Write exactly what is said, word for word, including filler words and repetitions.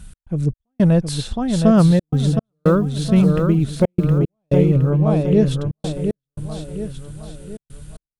Of the planets, of the planets some it observed seem to be fading away in remote distance.